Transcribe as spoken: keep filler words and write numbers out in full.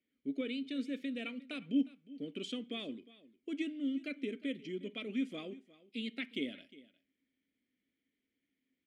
O Corinthians defenderá um tabu contra o São Paulo, o de nunca ter perdido para o rival em Itaquera.